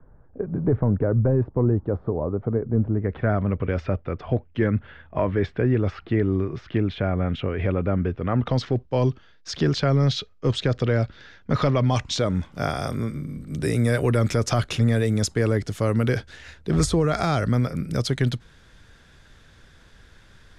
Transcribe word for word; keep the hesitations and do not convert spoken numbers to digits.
Det funkar. Baseball lika så. För det, det är inte lika krävande på det sättet. Hockeyn, ja visst, jag gillar skill, skill challenge och hela den biten. Amerikansk fotboll, skill challenge, uppskattar det. Men själva matchen, eh, det är inga ordentliga tacklingar, ingen spelar riktigt för. Men det, det är väl så det är. Men jag tycker inte